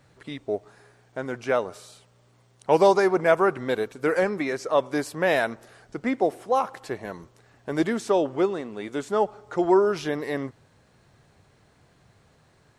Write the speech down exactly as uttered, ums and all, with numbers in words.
people, and they're jealous. Although they would never admit it, they're envious of this man. The people flock to him, and they do so willingly. There's no coercion in